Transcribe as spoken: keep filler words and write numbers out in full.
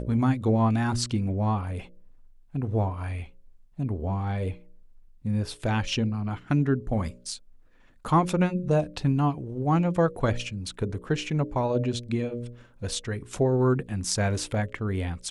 we might go on asking why, and why, and why, in this fashion on a hundred points, confident that to not one of our questions could the Christian apologist give a straightforward and satisfactory answer.